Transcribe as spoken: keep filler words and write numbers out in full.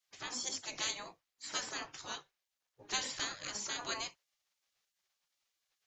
Francisque Gaillot, soixante-trois, deux cents à Saint-Bonnet